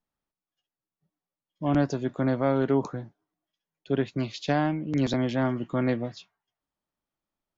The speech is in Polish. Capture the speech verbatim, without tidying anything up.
"One to wykonywały ruchy, których nie chciałem i nie zamierzałem wykonywać."